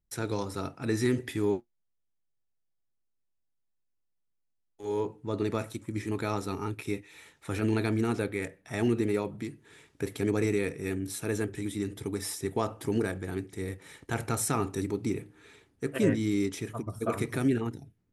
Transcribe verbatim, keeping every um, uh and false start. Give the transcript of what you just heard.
questa cosa. Ad esempio, vado nei parchi qui vicino casa, anche facendo una camminata che è uno dei miei hobby, perché a mio parere ehm, stare sempre chiusi dentro queste quattro mura è veramente tartassante, si può dire. E Eh, quindi cerco di fare qualche abbastanza. camminata.